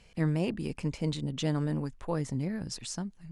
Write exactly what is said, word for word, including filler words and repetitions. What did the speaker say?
There may be a contingent of gentlemen with poisoned arrows or something.